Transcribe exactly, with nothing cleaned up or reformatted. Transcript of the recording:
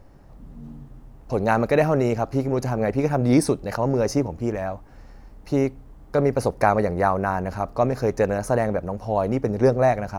ผลงานมันก็ได้เท่านี้ครับพี่ก็ไม่รู้จะทำไงพี่ก็ทำดีที่สุดในคำว่ามืออาชีพของพี่แล้วพี่ก็มีประสบการณ์มาอย่างยาวนานนะครับก็ไม่เคยเจอนักแสดงแบบน้องพลอยนี่เป็นเรื่องแรกนะครับ